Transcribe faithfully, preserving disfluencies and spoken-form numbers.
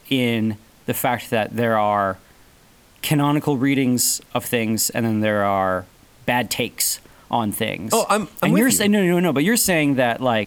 in the fact that there are canonical readings of things and then there are bad takes on things. Oh, I'm, I'm and with you're you. saying no, no, no. But you're saying that like